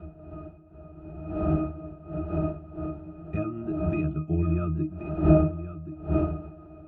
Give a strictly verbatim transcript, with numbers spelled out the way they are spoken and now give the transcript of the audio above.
En veloljad